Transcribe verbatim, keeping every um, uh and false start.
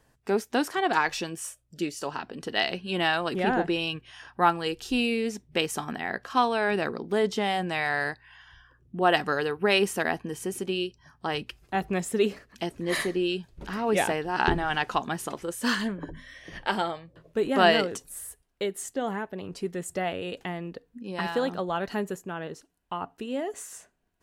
Those, those kind of actions do still happen today, you know, like yeah. people being wrongly accused based on their color, their religion, their whatever, their race, their ethnicity, like ethnicity, ethnicity. I always yeah. say that. I know. And I caught myself this time. um, but yeah, but, no, it's, it's still happening to this day. And yeah. I feel like a lot of times it's not as obvious.